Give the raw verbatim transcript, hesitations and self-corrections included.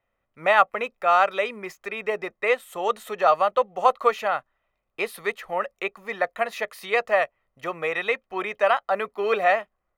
ਮੈਂ ਆਪਣੀ ਕਾਰ ਲਈ ਮਿਸਤਰੀ ਦੇ ਦਿੱਤੇ ਸੋਧ ਸੁਝਾਵਾਂ ਤੋਂ ਬਹੁਤ ਖੁਸ਼ ਹਾਂ। ਇਸ ਵਿੱਚ ਹੁਣ ਇੱਕ ਵਿਲੱਖਣ ਸ਼ਖ਼ਸੀਅਤ ਹੈ ਜੋ ਮੇਰੇ ਲਈ ਪੂਰੀ ਤਰ੍ਹਾਂ ਅਨੁਕੂਲ ਹੈ।